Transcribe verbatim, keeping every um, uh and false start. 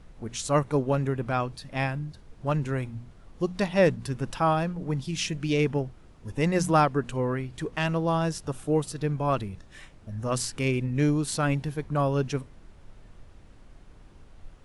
which Sarka wondered about and, wondering, looked ahead to the time when he should be able, within his laboratory, to analyze the force it embodied, and thus gain new scientific knowledge of